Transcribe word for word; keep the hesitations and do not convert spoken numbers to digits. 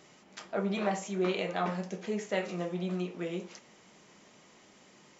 a really messy way and I will have to place them in a really neat way